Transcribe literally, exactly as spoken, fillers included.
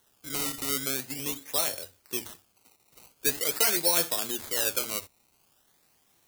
known to him as unique player. This, I currently Wi-Fi, and this, uh, I don't know if